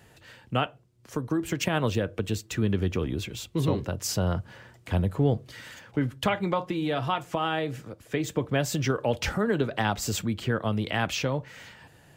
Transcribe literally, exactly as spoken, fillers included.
Not for groups or channels yet, but just to individual users. Mm-hmm. So that's uh, kind of cool. We're talking about the uh, Hot five Facebook Messenger alternative apps this week here on the App Show.